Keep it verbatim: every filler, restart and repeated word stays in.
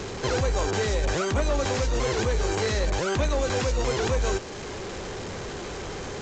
Wiggle, wiggle, yeah. Wiggle, wiggle, wiggle, wiggle, wiggle, yeah. Wiggle, wiggle, wiggle, wiggle, wiggle.